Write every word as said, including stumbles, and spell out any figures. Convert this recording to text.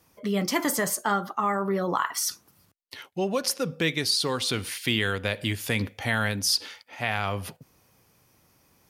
the antithesis of our real lives. Well, what's the biggest source of fear that you think parents have